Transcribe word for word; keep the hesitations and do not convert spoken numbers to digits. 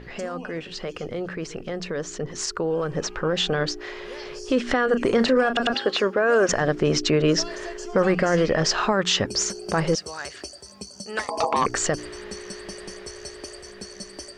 Hale grew to take an increasing interest in his school and his parishioners. He found that the interruptions which arose out of these duties were regarded as hardships by his wife, not to be accepted.